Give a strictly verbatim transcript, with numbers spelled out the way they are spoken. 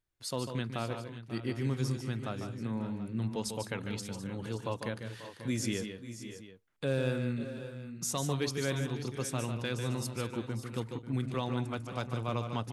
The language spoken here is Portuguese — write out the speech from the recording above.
O pessoal a comentar, eu, eu vi uma vez um comentário num, num post qualquer no Insta, num reel qualquer, que dizia: um, se alguma vez tiverem de ultrapassar um Tesla, não se preocupem, porque ele muito provavelmente vai, vai travar automaticamente.